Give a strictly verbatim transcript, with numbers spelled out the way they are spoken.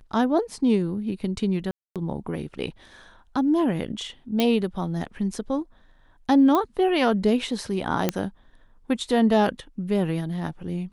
I once knew," he continued a little more gravely, "a marriage made upon that principle, and not very audaciously either, which turned out very unhappily.